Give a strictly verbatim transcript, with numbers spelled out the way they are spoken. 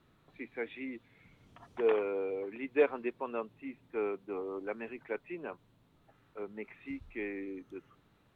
Il s'agit de leaders indépendantistes de l'Amérique latine, euh, Mexique et de